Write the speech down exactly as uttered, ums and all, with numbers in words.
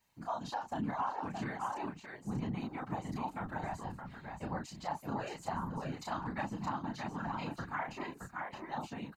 Call the shots on your auto insurance when you name your price tool from Progressive. From Progressive. It works just the way it sounds. The way it sounds. Progressive how much you want to pay for car insurance. They'll show you